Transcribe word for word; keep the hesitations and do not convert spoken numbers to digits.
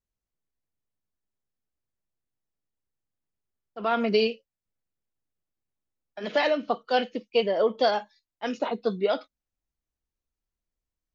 طب اعمل ايه؟ انا فعلا فكرت في كده، قلت امسح التطبيقات